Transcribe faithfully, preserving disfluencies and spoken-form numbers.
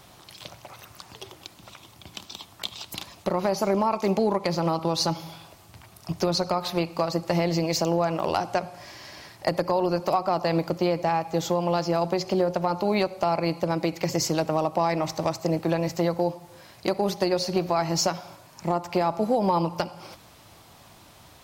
Professori Martin Purke sanoi tuossa, tuossa kaksi viikkoa sitten Helsingissä luennolla, että, että koulutettu akateemikko tietää, että jos suomalaisia opiskelijoita vaan tuijottaa riittävän pitkästi sillä tavalla painostavasti, niin kyllä niistä joku, joku sitten jossakin vaiheessa ratkeaa puhumaan, mutta